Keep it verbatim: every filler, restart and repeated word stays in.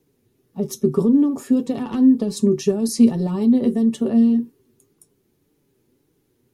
Als Begründung führte er an, dass New Jersey alleine evtl.